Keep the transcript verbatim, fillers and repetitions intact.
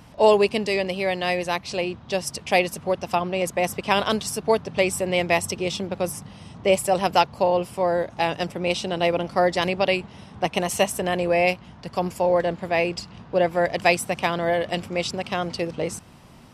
All we can do in the here and now is actually just try to support the family as best we can and to support the police in the investigation, because they still have that call for uh, information, and I would encourage anybody that can assist in any way to come forward and provide whatever advice they can or information they can to the police.